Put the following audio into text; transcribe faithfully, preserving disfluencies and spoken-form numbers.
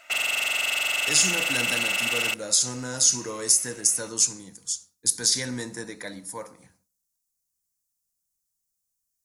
Es una planta nativa de la zona suroeste de Estados Unidos, especialmente de California.